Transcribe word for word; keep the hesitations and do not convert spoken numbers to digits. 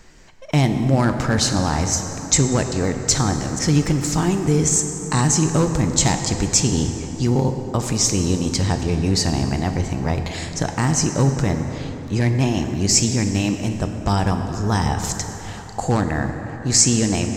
and more personalized to what you're telling them. So you can find this as you open ChatGPT. You will, obviously you need to have your username and everything, right? So as you open your name, you see your name in the bottom left corner. You see your name